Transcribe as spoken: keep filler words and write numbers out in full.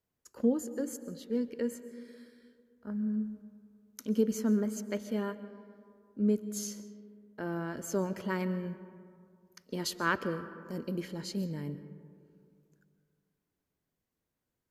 groß ist und schwierig ist, ähm, gebe ich so einen Messbecher mit äh, so einem kleinen ja, Spatel dann in die Flasche hinein.